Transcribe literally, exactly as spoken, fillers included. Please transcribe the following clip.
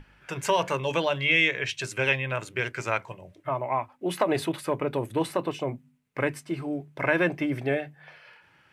ten celá tá novela nie je ešte zverejnená v zbierke zákonov. Áno, a ústavný súd chcel preto v dostatočnom predstihu preventívne